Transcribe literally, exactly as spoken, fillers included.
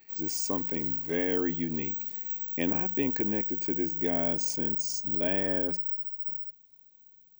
It's something very unique. And I've been connected to this guy since last